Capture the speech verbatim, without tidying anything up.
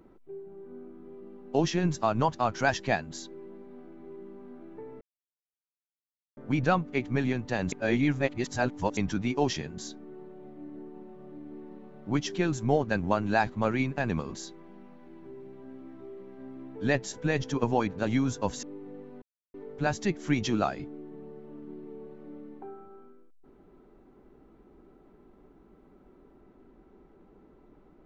Oceans are not our trash cans. We dump eight million tons a year of sulfur into the oceans, which kills more than one lakh marine animals. Let's pledge to avoid the use of plastic-free July.